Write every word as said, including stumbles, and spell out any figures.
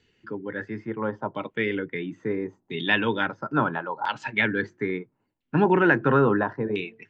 como por así decirlo, esta parte de lo que dice este, Lalo Garza. No, Lalo Garza, que habló este. No me acuerdo el actor de doblaje de, de